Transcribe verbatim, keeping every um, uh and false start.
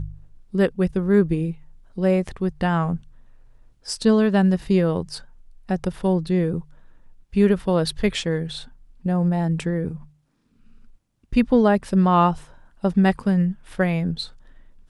lit with a ruby, lathed with down, stiller than the fields, at the full dew, beautiful as pictures no man drew. People like the moth of Mechlin frames,